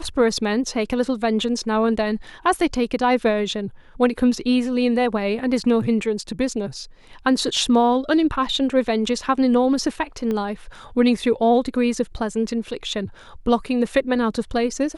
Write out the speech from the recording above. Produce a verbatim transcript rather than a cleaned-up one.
Prosperous men take a little vengeance now and then, as they take a diversion, when it comes easily in their way and is no hindrance to business. And such small, unimpassioned revenges have an enormous effect in life, running through all degrees of pleasant infliction, blocking the fit men out of places,